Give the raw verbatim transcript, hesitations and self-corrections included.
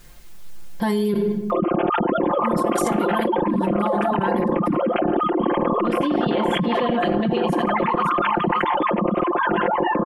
طيب أنا شخص يعني قريب من النوع ده وعجبك. بصي في اس في فيلم اجنبي اسمه